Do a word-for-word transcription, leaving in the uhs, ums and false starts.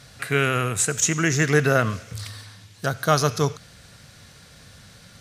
jak se přiblížit lidem, jak kázat to